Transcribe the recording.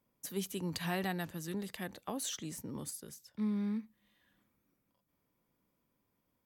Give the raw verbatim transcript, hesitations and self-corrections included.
wichtigen Teil deiner Persönlichkeit ausschließen musstest. Mhm.